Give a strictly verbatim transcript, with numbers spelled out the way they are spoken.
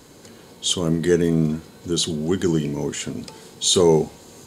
So I'm getting this wiggly motion. So